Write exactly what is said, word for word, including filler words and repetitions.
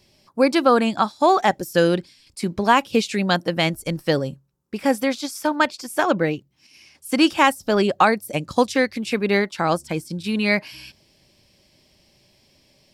We're devoting a whole episode to Black History Month events in Philly because there's just so much to celebrate. CityCast Philly arts and culture contributor Charles Tyson Junior